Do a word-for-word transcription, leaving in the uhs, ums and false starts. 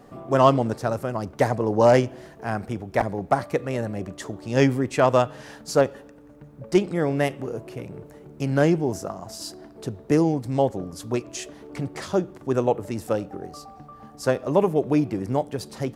When I'm on the telephone, I gabble away and people gabble back at me and they may be talking over each other. So deep neural networking enables us to build models which can cope with a lot of these vagaries. So a lot of what we do is not just take